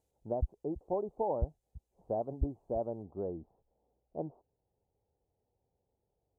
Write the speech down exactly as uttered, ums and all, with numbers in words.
That's eight four four, seven seven, GRACE. And